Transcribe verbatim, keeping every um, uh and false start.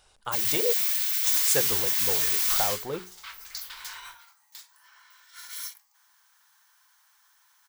I did, said the late laureate proudly.